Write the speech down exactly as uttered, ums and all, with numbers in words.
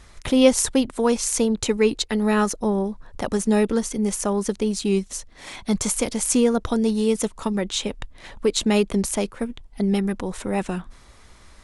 Clear's sweet voice seemed to reach and rouse all that was noblest in the souls of these youths, and to set a seal upon the years of comradeship, which made them sacred and memorable forever.